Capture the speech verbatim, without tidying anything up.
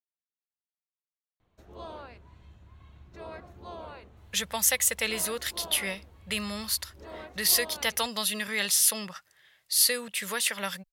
Je pensais que c'était les autres qui tuaient, des monstres, de ceux qui t'attendent dans une ruelle sombre, ceux où tu vois sur leur